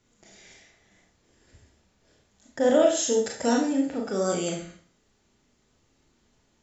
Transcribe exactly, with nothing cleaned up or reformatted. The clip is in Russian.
король шут камнем по голове